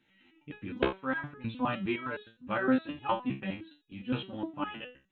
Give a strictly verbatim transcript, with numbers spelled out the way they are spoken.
If you look for African swine virus in healthy pigs, you just won't find it.